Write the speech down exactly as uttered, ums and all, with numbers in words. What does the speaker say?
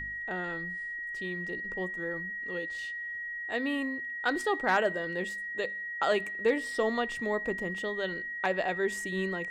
um, team didn't pull through, which, I mean, I'm still proud of them. There's, there, like, there's so much more potential than I've ever seen, like,